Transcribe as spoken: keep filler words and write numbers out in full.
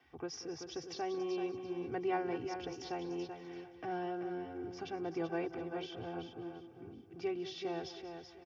w ogóle z, z przestrzeni medialnej i z przestrzeni um, social mediowej, ponieważ um, dzielisz się